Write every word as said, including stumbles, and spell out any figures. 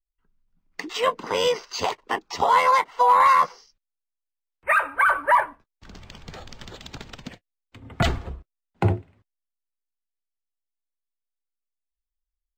Could you please check the toilet for us?